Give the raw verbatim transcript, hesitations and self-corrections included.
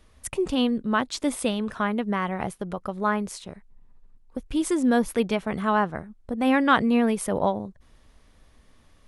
It contained much the same kind of matter as the Book of Leinster, with pieces mostly different, however, but they are not nearly so old.